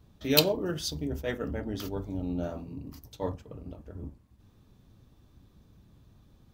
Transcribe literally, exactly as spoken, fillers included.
So yeah, what were some of your favourite memories of working on um, Torchwood and Doctor Who?